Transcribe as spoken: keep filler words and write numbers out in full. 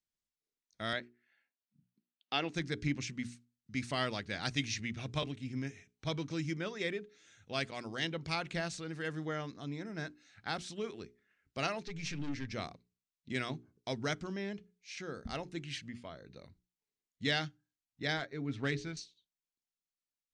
All right? I don't think that people should be be fired like that. I think you should be publicly humi- publicly humiliated, like on a random podcast and everywhere on, on the internet. Absolutely. But I don't think you should lose your job. You know, a reprimand? Sure. I don't think you should be fired, though. Yeah. Yeah, it was racist.